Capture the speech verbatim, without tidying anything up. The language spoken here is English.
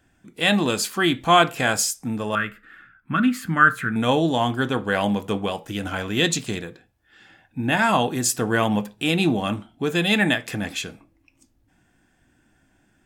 endless free podcasts and the like, money smarts are no longer the realm of the wealthy and highly educated. Now it's the realm of anyone with an internet connection.